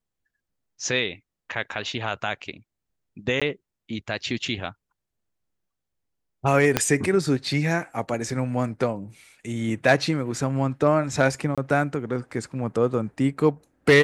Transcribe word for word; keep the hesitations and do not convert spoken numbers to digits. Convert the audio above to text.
C. Kakashi Hatake. D. Itachi Uchiha. A ver, sé que los Uchiha aparecen un montón. Y Itachi me gusta un montón. Sabes que no tanto, creo que es como todo tontico.